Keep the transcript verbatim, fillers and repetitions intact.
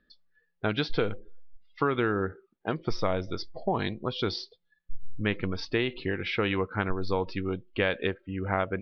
Now just to further emphasize this point, let's just make a mistake here to show you what kind of result you would get if you have an